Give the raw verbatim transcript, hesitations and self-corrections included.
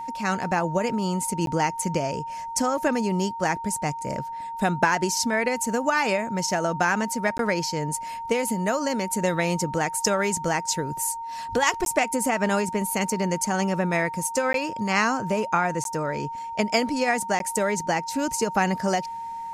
account about what it means to be Black today, told from a unique Black perspective. From Bobby Shmurda to The Wire, Michelle Obama to reparations, there's no limit to the range of Black stories, Black truths. Black perspectives haven't always been centered in the telling of America's story. Now they are the story. In N P R's Black Stories, Black Truths, you'll find a collection